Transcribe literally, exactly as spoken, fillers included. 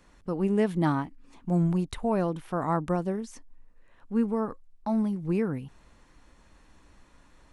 But we lived not when we toiled for our brothers. We were only weary.